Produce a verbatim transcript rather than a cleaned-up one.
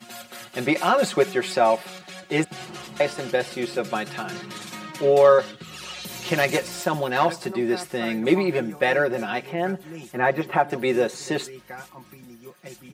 And be honest with yourself, is the highest and best use of my time? Or can I get someone else to do this thing, maybe even better than I can, and I just have to be the assistant?